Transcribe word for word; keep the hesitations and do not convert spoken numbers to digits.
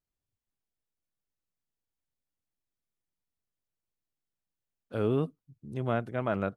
Ừ, nhưng mà căn bản là